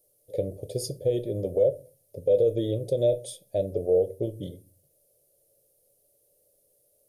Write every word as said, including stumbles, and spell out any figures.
can participate in the web, the better the internet and the world will be.